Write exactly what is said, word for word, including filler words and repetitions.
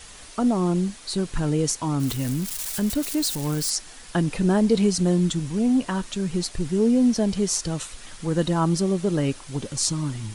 Anon Sir Pelleas armed him, and took his horse, and commanded his men to bring after his pavilions and his stuff where the Damsel of the Lake would assign.